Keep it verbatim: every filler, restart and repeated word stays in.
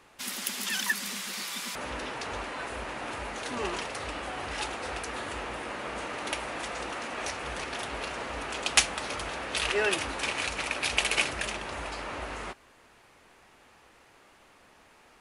Yun.